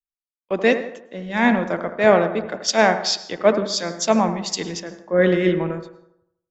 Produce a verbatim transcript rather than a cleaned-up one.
Odette ei jäänud aga peole pikaks ajaks ja kadus sealt sama müstiliselt, kui oli ilmunud.